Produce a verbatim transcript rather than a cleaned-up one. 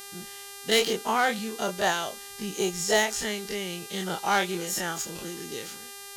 they can argue about the exact same thing and the argument sounds completely different.